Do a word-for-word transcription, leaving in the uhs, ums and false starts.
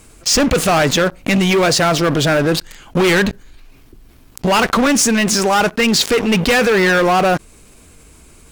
sympathizer in the U S House of Representatives. Weird. A lot of coincidences, a lot of things fitting together here, a lot of